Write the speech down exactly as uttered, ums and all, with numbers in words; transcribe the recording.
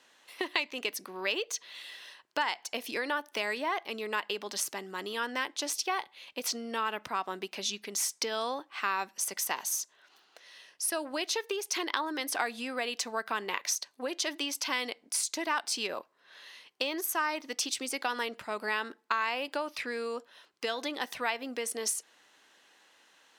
I think it's great. But if you're not there yet and you're not able to spend money on that just yet, it's not a problem because you can still have success. So which of these ten elements are you ready to work on next? Which of these ten stood out to you? Inside the Teach Music Online program, I go through building a thriving business